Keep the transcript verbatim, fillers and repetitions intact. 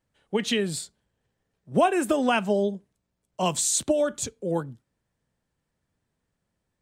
which is, what is the level of sport or